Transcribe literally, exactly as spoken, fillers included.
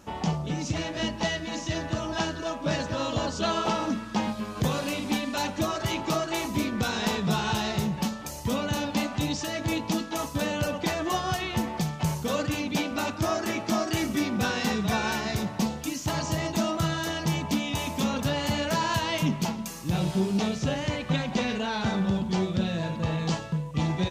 Insieme temi sempre un altro, questo lo so. Corri bimba, corri, corri bimba e vai. Con la venti segui tutto quello che vuoi. Corri bimba, corri, corri bimba e vai. Chissà se domani ti ricorderai. L'autunno sei che anche il ramo più verde.